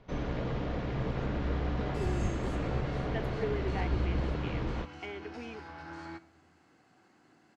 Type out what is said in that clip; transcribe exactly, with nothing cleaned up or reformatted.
That's really the guy who made this game. And we